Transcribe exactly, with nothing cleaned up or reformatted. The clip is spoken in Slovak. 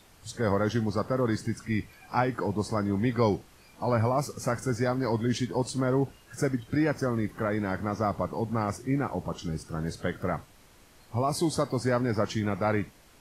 ruského režimu za teroristický aj k odoslaniu migov. Ale Hlas sa chce zjavne odlíšiť od Smeru, chce byť priateľný v krajinách na západ od nás i na opačnej strane spektra. Hlasu sa to zjavne začína dariť.